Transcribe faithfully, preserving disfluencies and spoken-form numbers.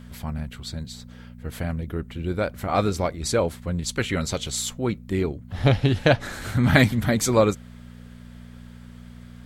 financial sense for a family group to do that. For others like yourself, when you, especially on such a sweet deal, yeah, it makes a lot of